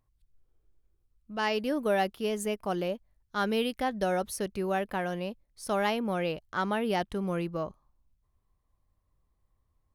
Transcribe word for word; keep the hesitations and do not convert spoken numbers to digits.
বাইদেউগৰাকীয়ে যে কলে আমেৰিকাত দৰৱ ছটিওৱাৰ কাৰণে চৰাই মৰে আমাৰ ইয়াতো মৰিব